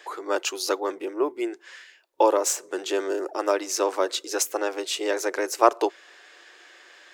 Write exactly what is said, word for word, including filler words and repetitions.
meczu z Zagłębiem Lubin oraz będziemy analizować i zastanawiać się, jak zagrać z Wartą.